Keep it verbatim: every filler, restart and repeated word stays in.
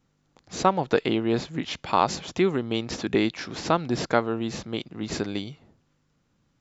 some of the area's rich past still remains today through some discoveries made recently